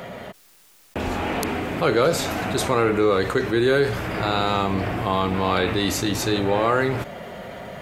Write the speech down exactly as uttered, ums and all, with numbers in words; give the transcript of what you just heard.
Hi guys, just wanted to do a quick video um, on my D C C wiring.